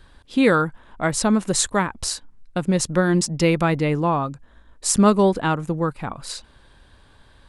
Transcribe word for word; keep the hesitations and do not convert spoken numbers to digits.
Here are some of the scraps of Miss Burns' day-by-day log, smuggled out of the workhouse.